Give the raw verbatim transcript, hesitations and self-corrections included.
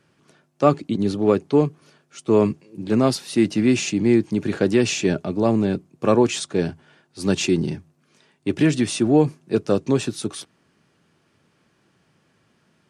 Так и не забывать то, что для нас все эти вещи имеют не приходящее, а главное пророческое значение. И прежде всего это относится к